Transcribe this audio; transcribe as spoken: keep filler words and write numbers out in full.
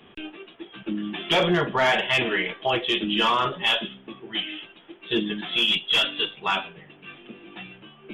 Governor Brad Henry appointed John F. Reif to succeed Justice Lavender.